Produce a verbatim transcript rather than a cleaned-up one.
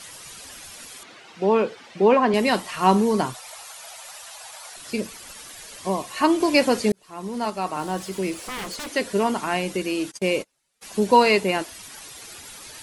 뭘, 뭘 하냐면 다문화. 지금 어, 한국에서 지금 다문화가 많아지고 있고 실제 그런 아이들이 제 국어에 대한